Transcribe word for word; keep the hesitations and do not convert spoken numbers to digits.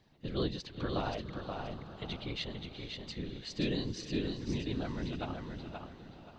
is really just to provide, just to provide education, education to students, students, community members about, members about